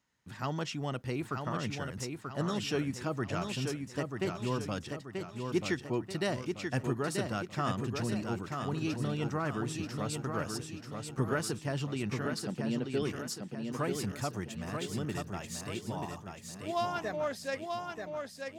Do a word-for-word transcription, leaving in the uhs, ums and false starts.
how much you want to pay for car insurance, and they'll show you coverage options that fit your budget. Get your quote today at Progressive dot com to join the over twenty-eight million drivers who trust Progressive. Progressive Casualty Insurance Company and Affiliates. Price and coverage match limited by state law. One more segment. One more segment.